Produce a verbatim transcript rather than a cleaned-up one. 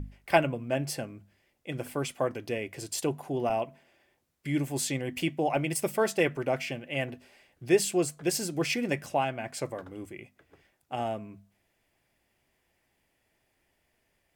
kind of momentum in the first part of the day because it's still cool out, beautiful scenery, people. I mean, it's the first day of production, and this was this is we're shooting the climax of our movie. Um,